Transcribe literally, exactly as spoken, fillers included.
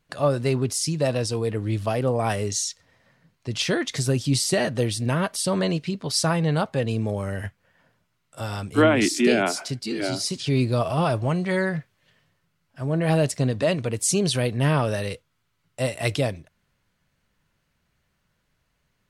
oh, they would see that as a way to revitalize the church. Because like you said, there's not so many people signing up anymore um, in right, the States yeah, to do this. Yeah. You sit here, you go, oh, I wonder, I wonder how that's going to bend. But it seems right now that it, again,